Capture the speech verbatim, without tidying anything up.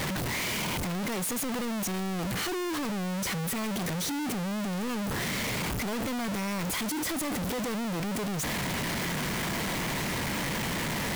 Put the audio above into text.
나이가 있어서 그런지 하루하루 장사하기가 힘이 드는데요. 그럴 때마다 자주 찾아 듣게 되는 노래들이 있어요.